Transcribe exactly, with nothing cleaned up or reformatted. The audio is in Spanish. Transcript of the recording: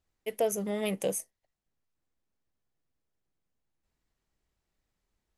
de todos esos momentos.